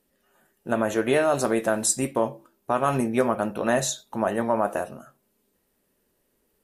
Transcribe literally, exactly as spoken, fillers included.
La majoria dels habitants d'Ipoh parlen l'idioma cantonès com a llengua materna.